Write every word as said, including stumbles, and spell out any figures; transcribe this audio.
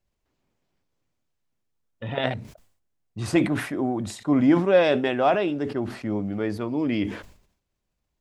É, dizem que o, fi- o, diz que o livro é melhor ainda que o filme, mas eu não li.